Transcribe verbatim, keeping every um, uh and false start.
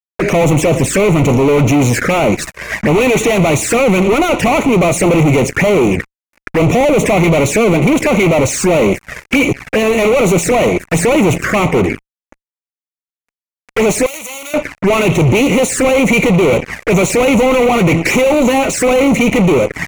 calls himself the servant of the Lord Jesus Christ. Now we understand by servant, we're not talking about somebody who gets paid. When Paul was talking about a servant, he was talking about a slave. He, and, and what is a slave? A slave is property. If a slave owner wanted to beat his slave, he could do it. If a slave owner wanted to kill that slave, he could do it.